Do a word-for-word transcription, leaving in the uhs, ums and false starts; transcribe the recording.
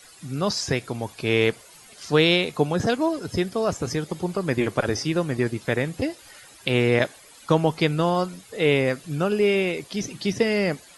no sé, como que fue, como es algo, siento hasta cierto punto medio parecido, medio diferente, eh, como que no, eh, no le, quise, quise